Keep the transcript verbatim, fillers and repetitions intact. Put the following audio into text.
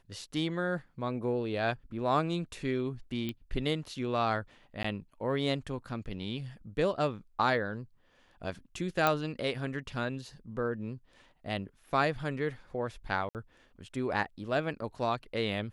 the steamer Mongolia, belonging to the Peninsular and Oriental Company, built of iron, of two thousand eight hundred tons burden and five hundred horsepower, was due at eleven o'clock a.m.